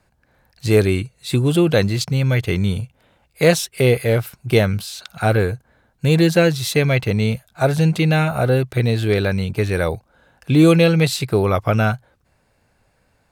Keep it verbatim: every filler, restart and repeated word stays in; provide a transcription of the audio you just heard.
जेरै जिगुजौ दाइनजिस्नि मायथाइनि एस ए एफ गेम्स आरो नैरोजा जिसे मायथाइनि आर्जेन्टीना आरो भेनेजुएलानि गेजेराव लियोनेल मेस्सीखौ लाफाना।